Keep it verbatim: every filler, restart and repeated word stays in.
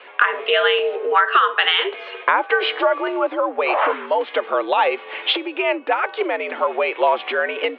I'm feeling more confident. After struggling with her weight for most of her life, she began documenting her weight loss journey in